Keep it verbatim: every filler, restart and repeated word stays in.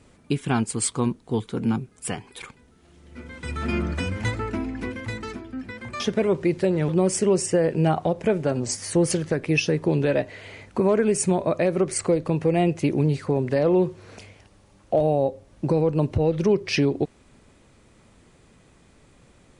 i Francuskom kulturnom centru. Naše prvo pitanje odnosilo se na opravdanost susreta Kiša i Kundere. Govorili smo o evropskoj komponenti u njihovom delu, o govornom području